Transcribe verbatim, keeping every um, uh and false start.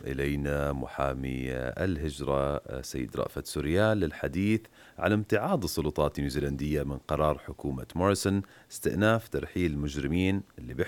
إلينا محامي الهجرة سيد رأفت سوريال للحديث عن امتعاض السلطات النيوزيلندية من قرار حكومة موريسون استئناف ترحيل المجرمين اللي